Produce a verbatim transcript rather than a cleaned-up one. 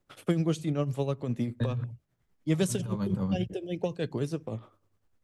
Foi um gosto enorme falar contigo, pá. E a ver se as Tá bem, tá aí bem. também qualquer coisa, pá.